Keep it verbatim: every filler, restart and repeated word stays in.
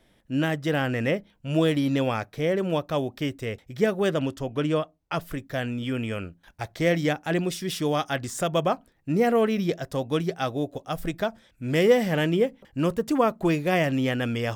na njĩra nene mweri-inĩ wa kerĩ mwaka ũkĩte gĩa gwetha mũtongoria wa African Union. Akĩaria arĩ mũciĩ ũcio wa Addis Ababa, nĩ aroririe atongoria a gũkũ Afrika meyeheranie na ũteti wa kwĩgayania na mĩahu